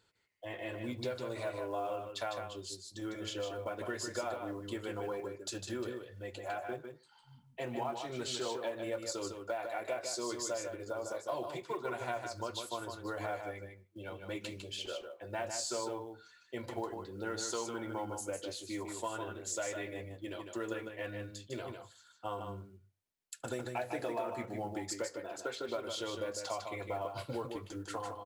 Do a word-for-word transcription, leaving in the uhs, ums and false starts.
And, and we definitely had a lot of challenges doing the show. And by the grace of God, we were given a way to, to do it and make it happen. And watching the show and the episode back, I got so excited because I was like, oh, people are going to have as much fun as we're having, you know, making the show. And that's so important. And there are so many moments that just feel fun and exciting and, you know, thrilling. And, you know, um, I think I think a lot of people won't be expecting that, especially about a show that's talking about working through trauma.